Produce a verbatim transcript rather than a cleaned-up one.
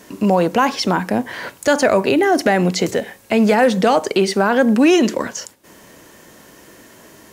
mooie plaatjes maken, dat er ook inhoud bij moet zitten. En juist dat is waar het boeiend wordt.